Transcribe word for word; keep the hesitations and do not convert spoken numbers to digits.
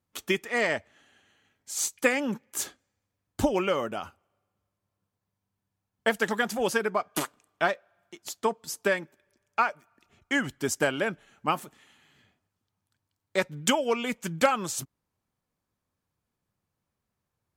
Det är stängt på lördag. Efter klockan två så är det bara... Pff, nej, stopp, stängt. Ah, uteställen. Man f- Ett dåligt dans...